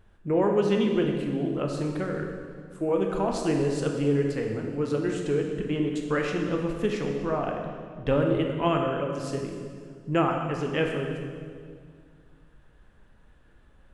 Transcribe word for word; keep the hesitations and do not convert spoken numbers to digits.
Nor was any ridicule thus incurred, for the costliness of the entertainment was understood to be an expression of official pride, done in honor of the city, not as an effort